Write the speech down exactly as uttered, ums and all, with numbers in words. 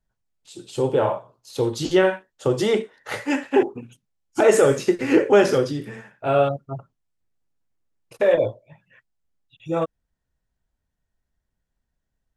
手手表、手机呀、手机，猜手机，问手机，呃，对，需要